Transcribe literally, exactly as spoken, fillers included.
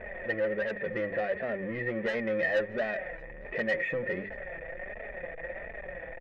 thing over the headset the entire time, using gaming as that connection piece.